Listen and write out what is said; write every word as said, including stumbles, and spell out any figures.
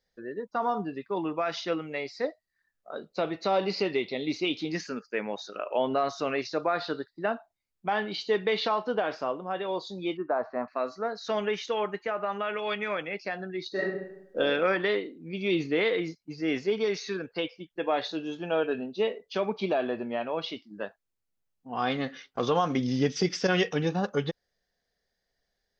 dedi. Tamam dedik, olur başlayalım neyse. Tabii ta lisedeyken, lise ikinci sınıftayım o sıra. Ondan sonra işte başladık filan. Ben işte beş altı ders aldım. Hadi olsun yedi ders en fazla. Sonra işte oradaki adamlarla oynaya oynaya kendim de işte e, öyle video izleye iz- izleye izleye geliştirdim. Teknikle başta düzgün öğrenince çabuk ilerledim yani o şekilde. Aynen. O zaman bir yedi sekiz sene önce, önceden önce